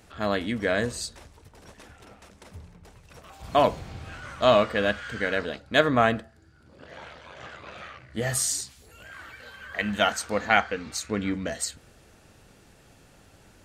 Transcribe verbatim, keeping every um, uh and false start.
highlight you guys. Oh. Oh, okay, that took out everything. Never mind. Yes. And that's what happens when you mess